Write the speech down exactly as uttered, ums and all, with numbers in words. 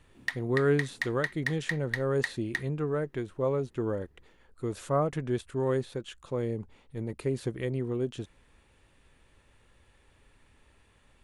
And whereas the recognition of heresy, indirect as well as direct, goes far to destroy such claim in the case of any religious